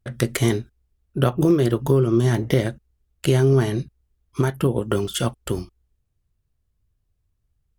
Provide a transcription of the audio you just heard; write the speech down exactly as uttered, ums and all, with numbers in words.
keken, dok gumedo golo me adek ki ang'wen ma tuko dong cok tum.